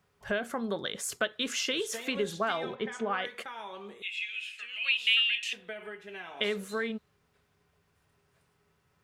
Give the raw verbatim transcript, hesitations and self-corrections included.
her from the list, but if she's Stainless fit as well, it's like column is used for we need beverage analysis. Every